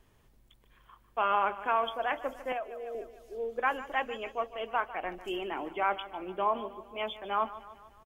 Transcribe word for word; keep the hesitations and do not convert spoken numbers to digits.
Pa, kao što rekao se, u, u gradu Trebinje postoje dva karantina. U đačkom domu su smještene